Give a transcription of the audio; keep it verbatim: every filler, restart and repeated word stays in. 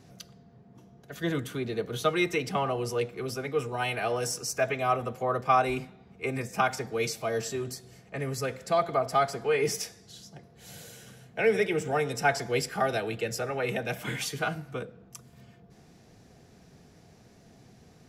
I forget who tweeted it, but somebody at Daytona was like, it was, I think it was Ryan Ellis stepping out of the porta potty in his toxic waste fire suit. And it was like, talk about toxic waste. It's just like, I don't even think he was running the toxic waste car that weekend, so I don't know why he had that fire suit on, but